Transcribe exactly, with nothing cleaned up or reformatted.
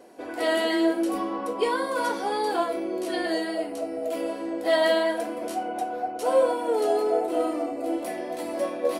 and you're hungry, and ooh.